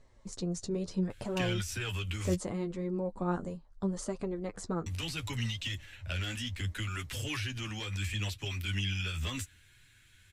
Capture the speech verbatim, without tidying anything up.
Hastings to meet him at Calais, said Sir Andrew more quietly, on the second of next month. Dans un communiqué, elle indique que le projet de loi de finances pour deux mille vingt